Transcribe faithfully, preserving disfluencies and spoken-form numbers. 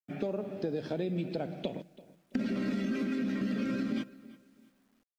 Te dejaré mi tractor.